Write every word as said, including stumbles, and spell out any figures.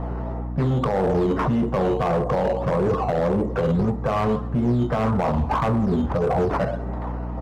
邊個會知道大角咀海景街邊間雲吞麵最好食？